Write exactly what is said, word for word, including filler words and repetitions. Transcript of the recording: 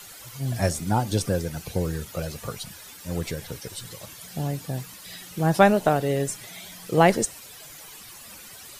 mm. as not just as an employer, but as a person, and what your expectations are. I like that. My final thought is life is